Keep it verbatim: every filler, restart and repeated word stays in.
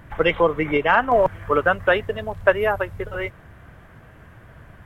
precordillerano, por lo tanto ahí tenemos tareas, reitero, de